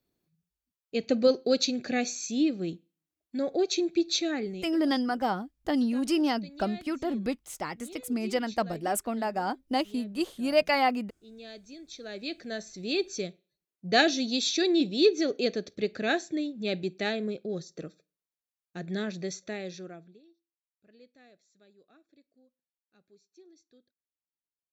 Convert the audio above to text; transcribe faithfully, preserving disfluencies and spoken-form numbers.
Это был очень красивый, но очень печальный. ತಿಂಗಳು ನನ್ ಮಗ ತನ್ನ ಯುಜಿನ್ಯಾಗ ಕಂಪ್ಯೂಟರ್ ಬಿಟ್ ಸ್ಟ್ಯಾಟಿಸ್ಟಿಕ್ಸ್ ಮೇಜರ್ ಅಂತ ಬದಲಾಯಿಸ್ಕೊಂಡಾಗ ನಾ ಹಿಗ್ಗಿ ಹೀರೆಕಾಯಿ ಆಗಿದ್ದೆ. И ни один человек на свете даже еще не видел этот прекрасный необитаемый остров. Однажды стая журавлей, пролетая в свою Африку, опустилась тут